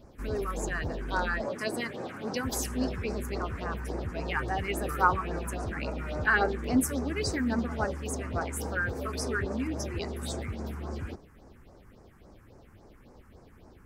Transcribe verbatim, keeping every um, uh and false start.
Really well said. Uh, it doesn't, we don't speak because we don't have to, but yeah, that is a problem in its own right. Um, and so what is your number one piece of advice for folks who are new to the industry?